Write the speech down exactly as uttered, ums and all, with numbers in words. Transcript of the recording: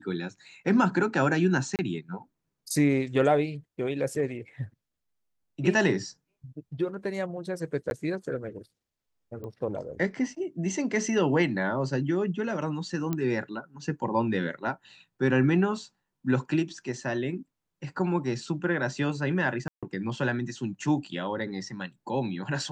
películas. Es más, creo que ahora hay una serie, ¿no? Sí, yo la vi, yo vi la serie. ¿Y qué tal Y es? yo no tenía muchas expectativas, pero me gustó, me gustó la verdad. Es que sí, dicen que ha sido buena, o sea, yo, yo la verdad no sé dónde verla, no sé por dónde verla, pero al menos los clips que salen es como que súper graciosa, a mí me da risa porque no solamente es un Chucky ahora en ese manicomio, ahora son